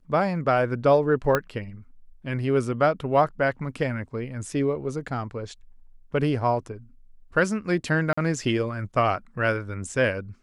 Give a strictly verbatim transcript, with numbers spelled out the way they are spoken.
By and by the dull report came, and he was about to walk back mechanically and see what was accomplished, but he halted, presently turned on his heel and thought, rather than said,